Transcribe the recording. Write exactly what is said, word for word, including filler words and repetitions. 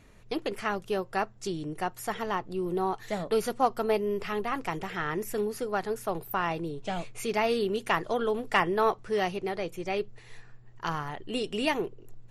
ยังเป็นข่าวเกี่ยวกับจีนกับสหรัฐอยู่เนาะโดยเฉพาะก็เป็นทางด้านการทหารซึ่งรู้สึกว่าทั้งสองฝ่ายนี่สิได้มีการโอ้ล้มกันเนาะเพื่อเฮ็ดแนวใดสิได้อ่าหลีกเลี่ยง